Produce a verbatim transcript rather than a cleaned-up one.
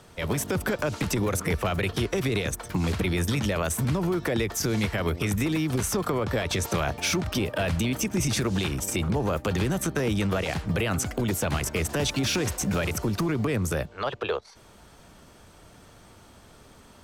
Выставка от пятигорской фабрики «Эверест». Мы привезли для вас новую коллекцию меховых изделий высокого качества. Шубки от девяти тысяч рублей с седьмого по двенадцатое января. Брянск, улица Майской стачки, шесть, Дворец культуры БМЗ. ноль плюс.